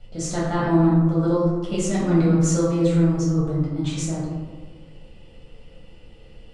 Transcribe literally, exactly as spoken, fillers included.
Just at that moment, the little casement window of Sylvia's room was opened, and she said,